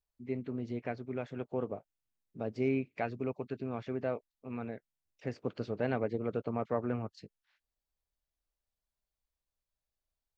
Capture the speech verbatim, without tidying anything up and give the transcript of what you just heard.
দিন তুমি যে কাজগুলো আসলে করবা, বা যেই কাজগুলো করতে তুমি অসুবিধা মানে ফেস করতেছো, তাই না, বা যেগুলোতে তোমার প্রবলেম হচ্ছে।